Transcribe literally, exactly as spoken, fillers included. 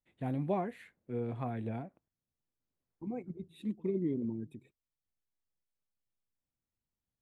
Yani var e, hala ama iletişim kuramıyorum artık.